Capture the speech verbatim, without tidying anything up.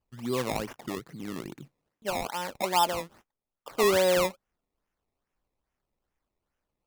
view of our queer community. There aren't a lot of clear